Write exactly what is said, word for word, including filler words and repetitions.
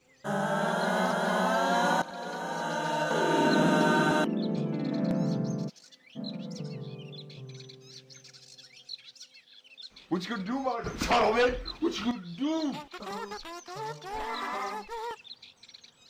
What you gonna do about it, man? What you gonna do?